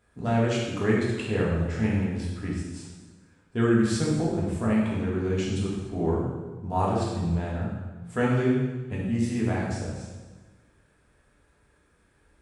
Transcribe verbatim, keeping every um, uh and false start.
lavished the greatest care on the training of his priests. They were to be simple and frank in their relations with the poor, modest in manner, friendly, and easy of access.